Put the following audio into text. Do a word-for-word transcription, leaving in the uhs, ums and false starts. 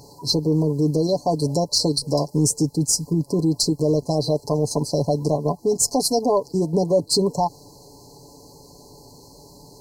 Żeby mogli dojechać, dotrzeć do instytucji kultury czy do lekarza, to muszą przejechać drogą. Więc z każdego jednego odcinka